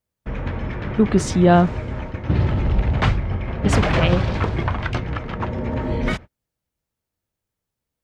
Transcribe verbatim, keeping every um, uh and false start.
Luke ist hier. Ist okay.